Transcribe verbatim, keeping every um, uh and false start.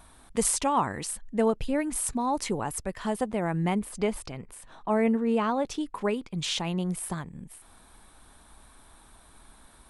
The stars, though appearing small to us because of their immense distance, are in reality great and shining suns.